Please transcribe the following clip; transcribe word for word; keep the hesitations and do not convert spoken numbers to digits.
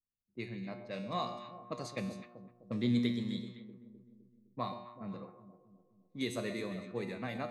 っていう風になっちゃうのは、まあ、確かに倫理的に、まあ、なんだろう、卑下されるような行為ではないな